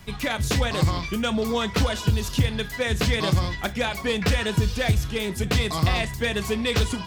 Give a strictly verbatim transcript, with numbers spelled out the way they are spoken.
Cap sweater. Uh-huh. The number one question is, can the feds get us? Uh-huh. I got vendettas and dice games against uh-huh. ass betters and niggas who